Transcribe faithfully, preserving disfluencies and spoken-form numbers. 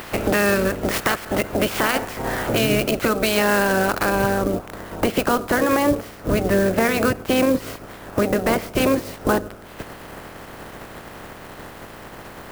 the, the staff decides. It, it will be a, a difficult tournament with the very good teams, with the best teams, but